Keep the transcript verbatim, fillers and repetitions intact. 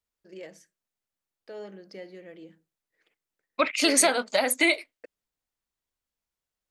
días, todos los días lloraría. ¿Por qué los adoptaste?